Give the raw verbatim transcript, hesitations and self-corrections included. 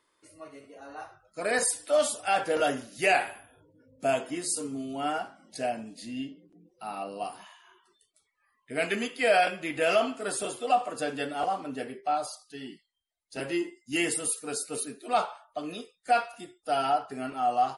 Kristus adalah ya bagi semua janji Allah. Dengan demikian, di dalam Kristus itulah perjanjian Allah menjadi pasti. Jadi, Yesus Kristus itulah pengikat kita dengan Allah